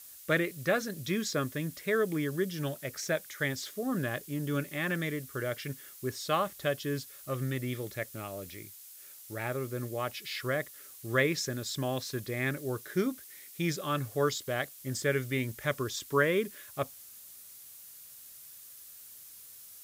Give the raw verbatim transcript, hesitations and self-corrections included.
but it doesn't do something terribly original except transform that into an animated production with soft touches of medieval technology. Rather than watch Shrek race in a small sedan or coupe, he's on horseback. Instead of being pepper sprayed, a